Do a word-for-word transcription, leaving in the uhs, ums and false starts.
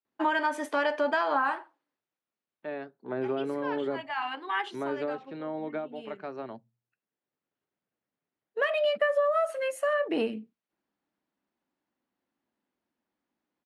Amor, a nossa história toda lá. É, mas é lá não é um lugar... legal. Eu não acho mas só legal eu acho que não é um lugar bom pra casar, não. Mas ninguém casou lá, você nem sabe.